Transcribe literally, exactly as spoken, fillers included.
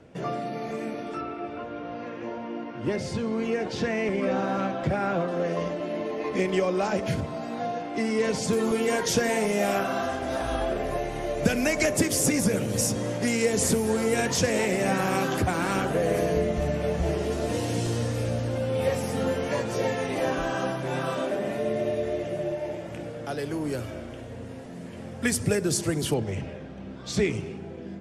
In your life, the negative seasons, hallelujah. Please play the strings for me. See,